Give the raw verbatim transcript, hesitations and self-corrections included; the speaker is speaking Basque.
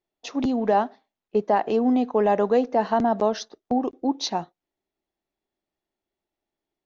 txuri ura eta ehuneko laurogeita hamabost ur hutsa.